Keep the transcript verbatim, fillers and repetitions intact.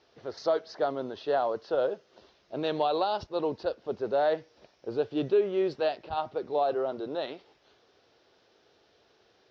for soap scum in the shower too. And then my last little tip for today is if you do use that carpet glider underneath,